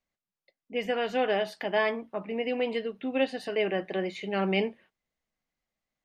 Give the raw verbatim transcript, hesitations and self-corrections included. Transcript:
Des d'aleshores, cada any, el primer diumenge d'octubre se celebra, tradicionalment,